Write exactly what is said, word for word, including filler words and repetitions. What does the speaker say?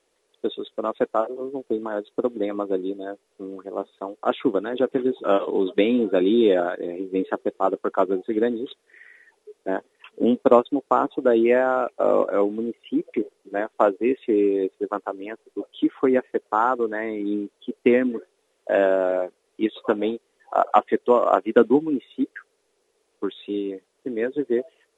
pessoas que foram afetadas não têm maiores problemas ali, né, com relação à chuva, né? Já teve uh, os bens ali, a, a residência afetada por causa desse granizo, né? Um próximo passo daí é, a, a, é o município, né, fazer esse, esse levantamento do que foi afetado, né, e em que termos uh, isso também uh, afetou a vida do município por si, si mesmo, e ver